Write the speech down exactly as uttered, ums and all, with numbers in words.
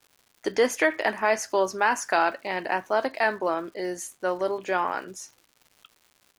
The district and high school's mascot and athletic emblem is the Little Johns.